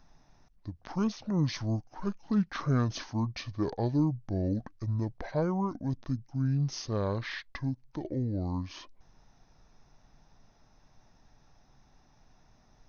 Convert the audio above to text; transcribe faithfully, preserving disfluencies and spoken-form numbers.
The prisoners were quickly transferred to the other boat, and the pirate with the green sash took the oars.